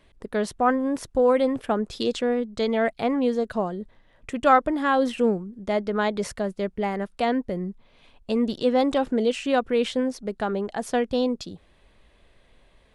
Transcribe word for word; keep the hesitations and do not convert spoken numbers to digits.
The correspondents poured in from theatre, dinner and music hall to Torpenhow's room that they might discuss their plan of campaign in the event of military operations becoming a certainty.